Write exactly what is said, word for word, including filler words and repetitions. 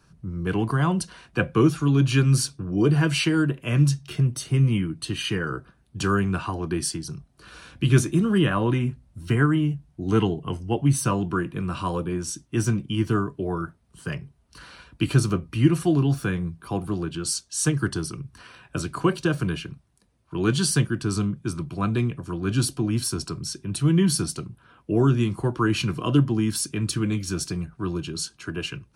middle ground that both religions would have shared and continue to share during the holiday season. Because in reality, very little of what we celebrate in the holidays is an either-or thing, because of a beautiful little thing called religious syncretism. As a quick definition, religious syncretism is the blending of religious belief systems into a new system, or the incorporation of other beliefs into an existing religious tradition.